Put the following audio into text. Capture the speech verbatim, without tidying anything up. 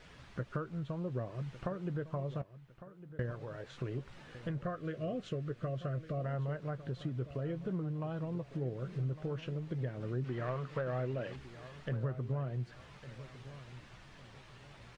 The curtains on the rod, partly because I there where I sleep, and partly also because I thought I might like to see the play of the moonlight on the floor in the portion of the gallery beyond where I lay, and where the blinds